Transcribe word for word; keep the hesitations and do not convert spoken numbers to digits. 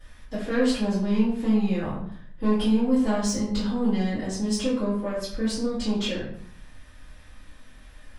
The first was Wang Fengyu, who came with us into Honan as Mister Goforth's personal teacher.